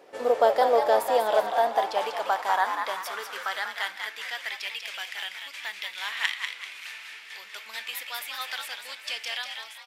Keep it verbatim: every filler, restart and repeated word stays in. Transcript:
merupakan lokasi yang rentan terjadi kebakaran dan sulit dipadamkan ketika terjadi kebakaran hutan dan lahan. Untuk mengantisipasi hal tersebut, jajaran Polsek